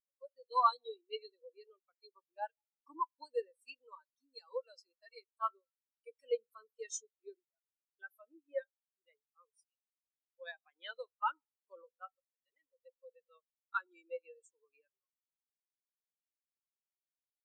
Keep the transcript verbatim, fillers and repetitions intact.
después de dos años y medio de gobierno del Partido Popular, ¿cómo puede decirnos aquí y ahora la Secretaria de Estado que es que la infancia es su prioridad? La familia y la infancia. Pues apañados van con los datos que tenemos después de dos años y medio de su gobierno.